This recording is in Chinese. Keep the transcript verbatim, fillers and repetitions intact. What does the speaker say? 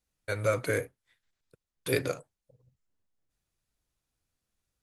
人的，对对的。